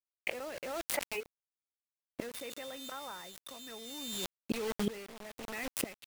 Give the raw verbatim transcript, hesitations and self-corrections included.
Eu, eu sei. Eu sei pela embalagem. Como eu uso, e eu uso ele na Narcec